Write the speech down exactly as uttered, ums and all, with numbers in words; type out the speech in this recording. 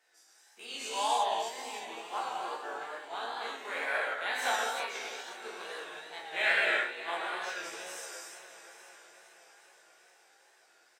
These all continue with one hunger, one in prayer and supplication with the widow and Mary, our Lord Jesus.